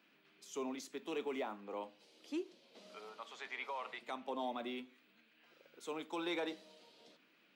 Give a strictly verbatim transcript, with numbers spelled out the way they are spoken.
Sono l'ispettore Coliandro. Chi? Uh, non so se ti ricordi. Campo Nomadi. Sono il collega di...